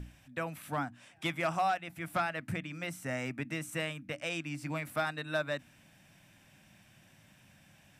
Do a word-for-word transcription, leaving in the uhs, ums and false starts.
Don't front. Give your heart if you find it pretty, miss A. But this ain't the eighties, you ain't finding love at